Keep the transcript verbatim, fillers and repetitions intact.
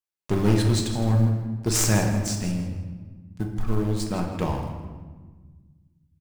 The lace was torn, the satin stained, the pearls knocked off.